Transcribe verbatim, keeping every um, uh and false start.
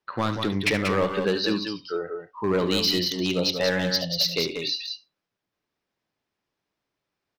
Quantum Gemmerot to the zookeeper, who releases Leela's parents and escapes.